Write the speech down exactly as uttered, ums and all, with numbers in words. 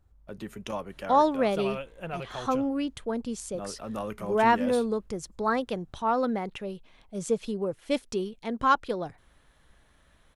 a different type of character. Already, so another, another at Hungry twenty-six, another, another culture, Gravener yes. looked as blank and parliamentary as if he were fifty and popular.